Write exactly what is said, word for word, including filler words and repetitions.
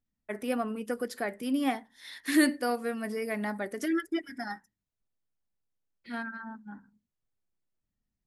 करती है, मम्मी तो कुछ करती नहीं है। तो फिर मुझे ही करना पड़ता है। चल मुझे बता। हाँ।